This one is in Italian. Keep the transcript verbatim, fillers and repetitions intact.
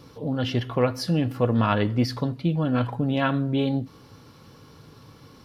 una circolazione informale e discontinua in alcuni ambienti